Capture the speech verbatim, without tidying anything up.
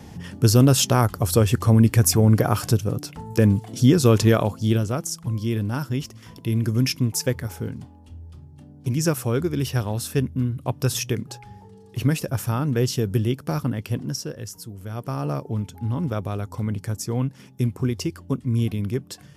besonders stark auf solche Kommunikation geachtet wird. Denn hier sollte ja auch jeder Satz und jede Nachricht den gewünschten Zweck erfüllen. In dieser Folge will ich herausfinden, ob das stimmt. Ich möchte erfahren, welche belegbaren Erkenntnisse es zu verbaler und nonverbaler Kommunikation in Politik und Medien gibt